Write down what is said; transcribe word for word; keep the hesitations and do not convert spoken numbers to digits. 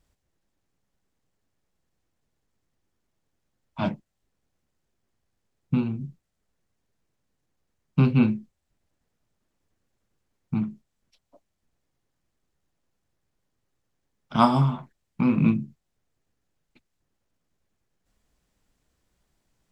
はい。うん。うん、うん、うん。ああ、うん、うん。